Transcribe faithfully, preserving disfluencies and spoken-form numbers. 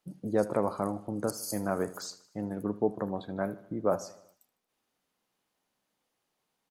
Ya trabajaron juntas en Avex, en el grupo promocional y base.